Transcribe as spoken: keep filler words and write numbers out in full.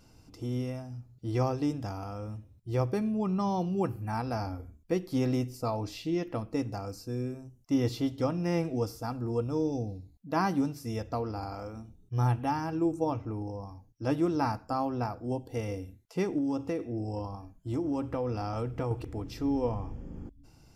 thì do linh đạo do bên mua no muốn ná là bên chia lít sầu xia trong tên đạo sư thì chỉ cho nên uổng sám lúa nu đã yun dìa tàu lợ mà đã lu vọt lúaแล้วยุลาเตาลาอัวเพเทอัวเตอัวยุอัวเตาเหลาเตากิปูชัว